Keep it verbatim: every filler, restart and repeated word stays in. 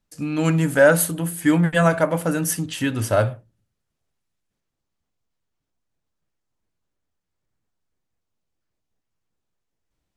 no universo do filme ela acaba fazendo sentido, sabe?